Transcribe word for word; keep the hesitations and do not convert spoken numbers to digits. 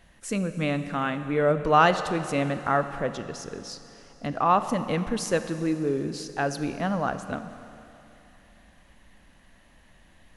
Mixing with mankind, we are obliged to examine our prejudices, and often imperceptibly lose as we analyze them.